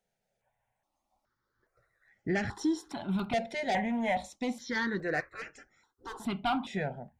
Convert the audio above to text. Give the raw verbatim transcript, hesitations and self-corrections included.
L'artiste veut capter la lumière spéciale de la côte dans ses peintures.